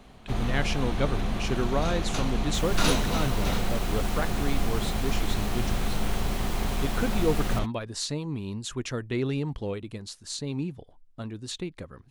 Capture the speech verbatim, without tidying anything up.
to the national government should arise from the disorderly conduct of refractory or seditious individuals. It could be overcome by the same means which are daily employed against the same evil under the state government.